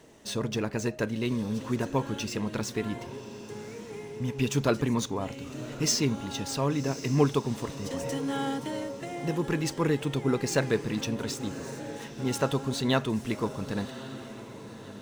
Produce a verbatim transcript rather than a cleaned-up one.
Sorge la casetta di legno in cui da poco ci siamo trasferiti. Mi è piaciuta al primo sguardo. È semplice, solida e molto confortevole. Devo predisporre tutto quello che serve per il centro estivo. Mi è stato consegnato un plico contenente...